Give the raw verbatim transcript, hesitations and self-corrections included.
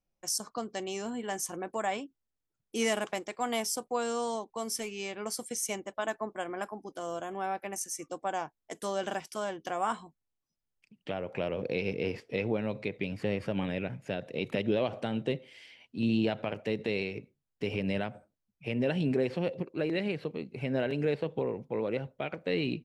esos contenidos y lanzarme por ahí. Y de repente con eso puedo conseguir lo suficiente para comprarme la computadora nueva que necesito para eh, todo el resto del trabajo. Claro, claro, eh, es, es bueno que pienses de esa manera, o sea, te, te ayuda bastante y aparte te, te genera, generas ingresos, la idea es eso, pues, generar ingresos por, por varias partes y,